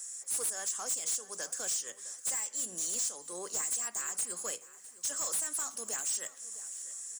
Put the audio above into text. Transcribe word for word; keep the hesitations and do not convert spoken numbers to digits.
负责朝鲜事务的特使在印尼首都雅加达聚会之后，三方都表示